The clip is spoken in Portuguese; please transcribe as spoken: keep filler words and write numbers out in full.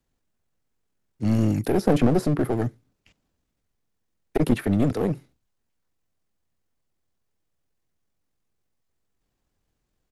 Hum, interessante, manda sim, por favor. Tem kit feminino também?